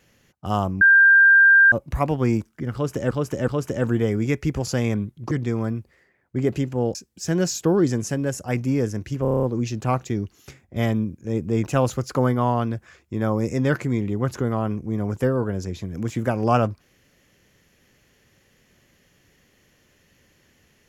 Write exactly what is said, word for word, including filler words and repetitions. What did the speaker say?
Um, probably you know close to close to close to every day we get people saying you're doing. We get people send us stories and send us ideas and people that we should talk to, and they, they tell us what's going on, you know, in, in their community, what's going on, you know, with their organization, which we've got a lot of